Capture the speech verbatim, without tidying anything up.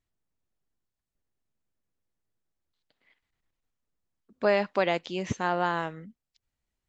Pues por aquí estaba